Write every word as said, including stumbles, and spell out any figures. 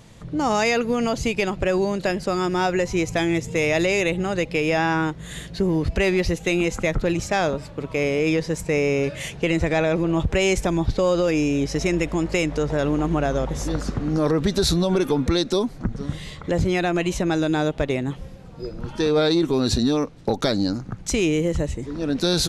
No, hay algunos sí que nos preguntan, son amables y están este, alegres, ¿no? De que ya sus previos estén este, actualizados, porque ellos este, quieren sacar algunos préstamos, todo, y se sienten contentos algunos moradores. ¿Nos repite su nombre completo? La señora Marisa Maldonado Pariena. Bien, usted va a ir con el señor Ocaña, ¿no? Sí, es así. Señor, entonces